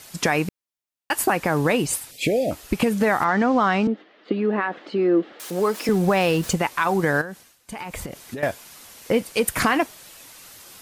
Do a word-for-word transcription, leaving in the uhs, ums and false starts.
driving, that's like a race. Sure. Because there are no lines, so you have to work your way to the outer to exit. Yeah. It's it's kind of